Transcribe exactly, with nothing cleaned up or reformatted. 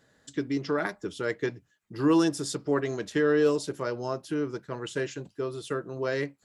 could be interactive. So I could drill into supporting materials if I want to, if the conversation goes a certain way.